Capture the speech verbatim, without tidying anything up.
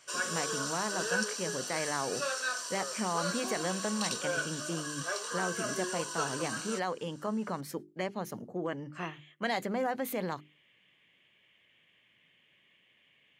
หมายถึงว่าเราต้องเคลียร์หัวใจเราและพร้อมที่จะเริ่มต้นใหม่กันจริงๆเราถึงจะไปต่ออย่างที่เราเองก็มีความสุขได้พอสมควรมันอาจจะไม่ร้อยเปอร์เซ็นต์หรอก